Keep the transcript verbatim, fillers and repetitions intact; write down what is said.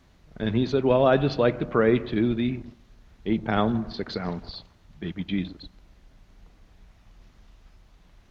And he said, well, I just like to pray to the eight-pound, six-ounce baby Jesus.